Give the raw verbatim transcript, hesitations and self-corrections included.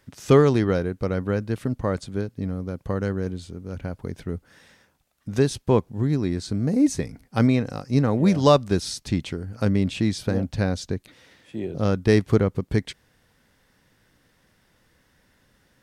thoroughly read it, but I've read different parts of it. You know, that part I read is about halfway through. This book really is amazing. I mean, uh, you know, we yeah. love this teacher. I mean, she's fantastic. Yeah, she is. Uh, Dave put up a picture.